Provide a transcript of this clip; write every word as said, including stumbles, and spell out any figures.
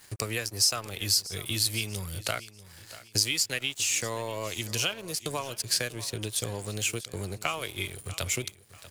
пов'язані саме із, із війною, так? Звісна річ, що і в державі не існувало цих сервісів до цього, вони швидко виникали і там швидко